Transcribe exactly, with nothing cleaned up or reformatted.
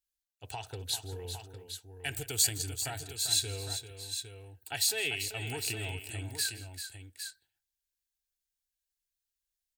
apocalypse world and put those things into practice. So, so I say I'm working on things.